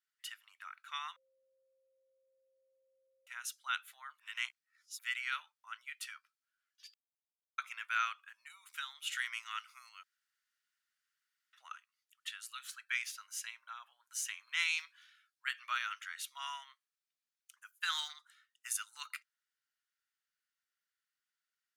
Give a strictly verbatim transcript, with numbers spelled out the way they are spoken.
Tiffany dot com, cast platform, Nene's video on YouTube, talking about a new film streaming on Hulu, which is loosely based on the same novel of the same name, written by Andres Malm. The film is a look